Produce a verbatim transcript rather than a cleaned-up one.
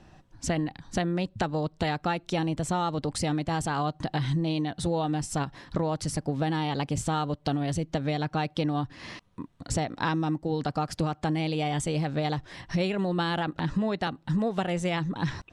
sen, sen mittavuutta ja kaikkia niitä saavutuksia, mitä sä oot niin Suomessa, Ruotsissa kuin Venäjälläkin saavuttanut ja sitten vielä kaikki nuo se M M-kulta kaksituhattaneljä ja siihen vielä hirmu määrä muita muun värisiä